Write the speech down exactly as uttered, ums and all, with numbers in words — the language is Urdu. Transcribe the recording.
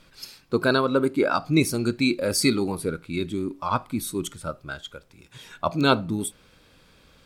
تو کہنا مطلب ہے کہ اپنی سنگتی ایسے لوگوں سے رکھیے جو آپ کی سوچ کے ساتھ میچ کرتی ہے. اپنا دوست